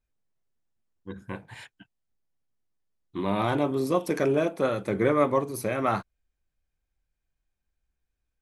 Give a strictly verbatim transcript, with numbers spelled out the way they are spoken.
ما انا بالظبط كان لها ت- تجربه برضو سيئه مع